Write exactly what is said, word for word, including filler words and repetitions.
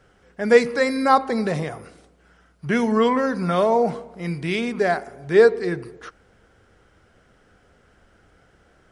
and they say nothing to him. Do rulers know indeed that this is true?